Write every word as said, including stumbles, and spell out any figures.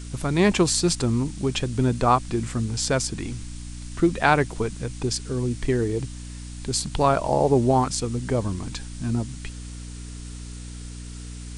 The financial system, which had been adopted from necessity, proved adequate at this early period to supply all the wants of the government and of the people.